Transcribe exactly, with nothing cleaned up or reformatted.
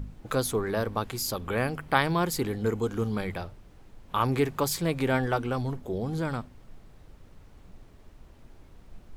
तांकां सोडल्यार बाकी सगळ्यांक टायमार सिलिंडर बदलून मेळटा. आमगेर कसलें गिराण लागलां म्हूण कोण जाणा.